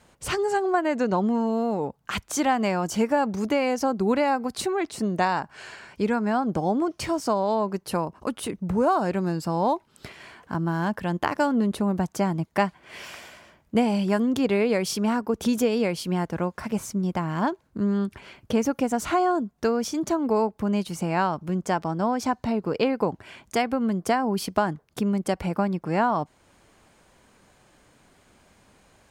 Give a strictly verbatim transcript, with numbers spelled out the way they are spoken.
상상만 해도 너무 아찔하네요. 제가 무대에서 노래하고 춤을 춘다. 이러면 너무 튀어서, 그쵸? 어, 저, 뭐야? 이러면서 아마 그런 따가운 눈총을 받지 않을까. 네, 연기를 열심히 하고 디제이 열심히 하도록 하겠습니다. 음, 계속해서 사연 또 신청곡 보내주세요. 문자번호 샵팔구일공, 짧은 문자 오십 원, 긴 문자 백 원이고요.